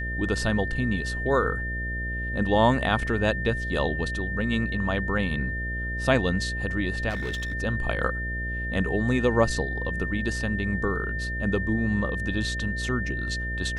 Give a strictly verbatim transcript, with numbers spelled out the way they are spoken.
with a simultaneous horror. And long after that death yell was still ringing in my brain, silence had re-established its empire, and only the rustle of the redescending birds and the boom of the distant surges disturbed